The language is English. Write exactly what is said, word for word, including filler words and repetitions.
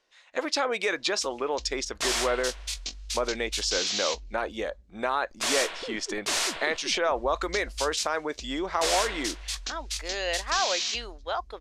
Every time we get a, just a little taste of good weather, Mother Nature says, no, not yet. Not yet, Houston. Aunt Trishelle, welcome in. First time with you. How are you? I'm good. How are you? Welcome